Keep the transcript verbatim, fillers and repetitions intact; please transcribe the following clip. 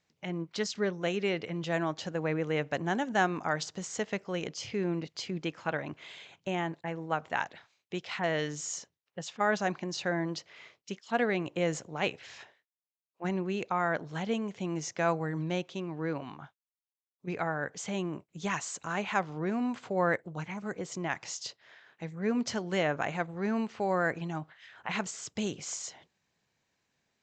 and just related in general to the way we live, but none of them are specifically attuned to decluttering. And I love that because, as far as I'm concerned, decluttering is life. When we are letting things go, we're making room. We are saying, yes, I have room for whatever is next. I have room to live. I have room for, you know, I have space.